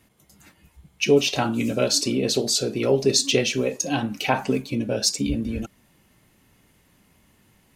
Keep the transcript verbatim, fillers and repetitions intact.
Georgetown University is also the oldest Jesuit and Catholic university in the United States.